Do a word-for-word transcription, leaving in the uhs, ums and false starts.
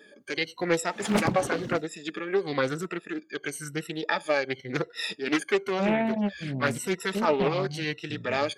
teria que começar a pesquisar a passagem pra decidir pra onde eu vou, mas antes eu, prefiro, eu preciso definir a vibe, entendeu? E é nisso que eu tô rindo. Mas isso aí que você falou, de equilibrar, acho